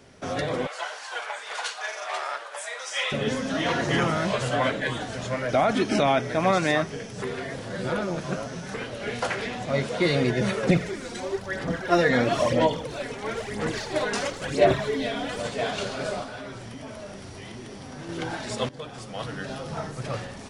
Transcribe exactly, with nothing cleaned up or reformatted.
Dodge it, Sod. Come on, man. Oh, you're kidding me, dude. Oh, there it goes. Yeah. Just unplug this monitor.